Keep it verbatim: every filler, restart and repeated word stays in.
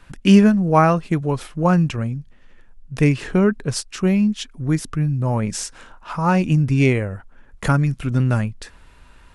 Even while he was wondering, they heard a strange whispering noise high in the air, coming through the night.